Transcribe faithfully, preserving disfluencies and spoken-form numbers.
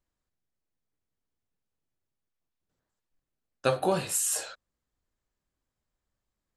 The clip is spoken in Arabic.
طب كويس.